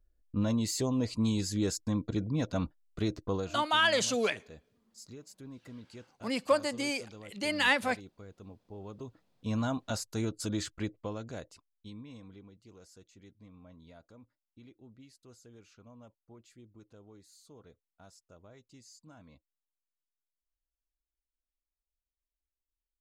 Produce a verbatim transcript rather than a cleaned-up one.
нанесенных неизвестным предметом, предположительно мачете. Следственный комитет отказывается давать комментарии по этому поводу, и нам остается лишь предполагать, имеем ли мы дело с очередным маньяком или убийство совершено на почве бытовой ссоры. Оставайтесь с нами.